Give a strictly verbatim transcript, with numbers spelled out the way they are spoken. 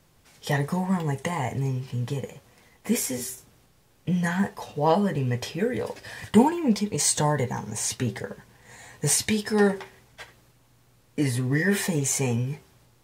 You gotta go around like that and then you can get it. This is not quality material. Don't even get me started on the speaker. The speaker is rear facing